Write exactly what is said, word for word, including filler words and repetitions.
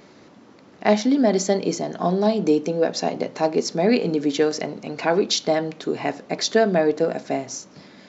Ashley Madison is an online dating website that targets married individuals and encourages them to have extramarital affairs